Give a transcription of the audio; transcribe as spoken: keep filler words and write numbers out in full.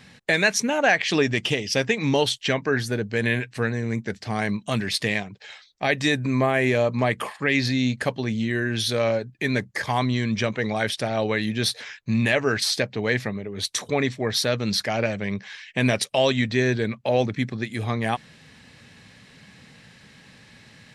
And that's not actually the case. I think most jumpers that have been in it for any length of time understand. I did my uh, my crazy couple of years uh, in the commune jumping lifestyle where you just never stepped away from it. It was twenty-four seven skydiving, and that's all you did and all the people that you hung out